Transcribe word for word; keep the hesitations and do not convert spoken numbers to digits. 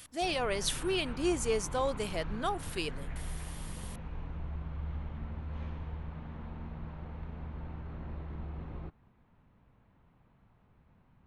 They are as free and easy as though they had no feeling.